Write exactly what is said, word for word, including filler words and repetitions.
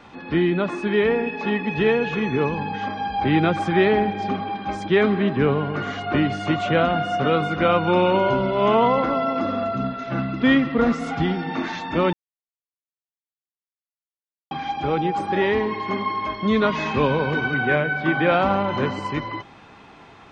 Ты на свете где живешь, ты на свете с кем ведешь ты сейчас разговор? Ты прости, что, что не встретил, не нашел я тебя до сих пор.